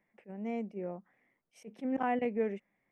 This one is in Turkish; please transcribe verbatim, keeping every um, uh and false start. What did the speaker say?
yapıyor, ne ediyor, işte kimlerle görüşüyor.